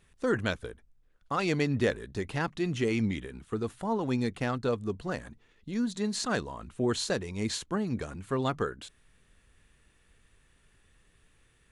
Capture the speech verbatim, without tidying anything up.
Third method. I am indebted to Captain J. Meaden for the following account of the plan used in Cylon for setting a spraying gun for leopards.